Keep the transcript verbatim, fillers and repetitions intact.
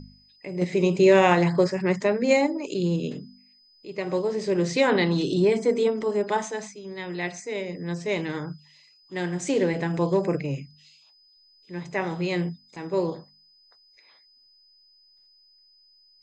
En definitiva, las cosas no están bien y, y tampoco se solucionan. Y, y este tiempo que pasa sin hablarse, no sé, no, no nos sirve tampoco porque no estamos bien tampoco.